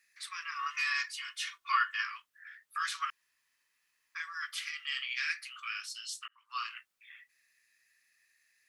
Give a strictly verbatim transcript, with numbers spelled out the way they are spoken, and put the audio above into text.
This one on that, you know, two-part now. First one, I ever attend any acting classes, number one.